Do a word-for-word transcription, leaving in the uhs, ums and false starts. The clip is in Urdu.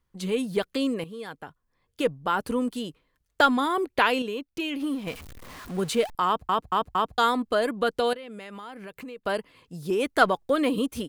مجھے یقین نہیں آتا کہ باتھ روم کی تمام ٹائلیں ٹیڑھی ہیں! مجھے آپ آپ آپ آپ کام پر بطور معمار رکھنے پر یہ توقع نہیں تھی۔